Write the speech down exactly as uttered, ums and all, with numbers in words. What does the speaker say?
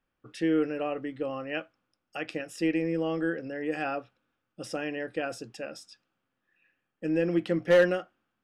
or two, and it ought to be gone. Yep, I can't see it any longer, and there you have a cyanuric acid test. And then we compare